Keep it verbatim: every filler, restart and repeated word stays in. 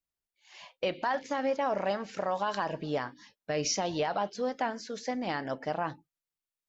Epaltza bera horren froga garbia, paisaia batzuetan zuzenean okerra.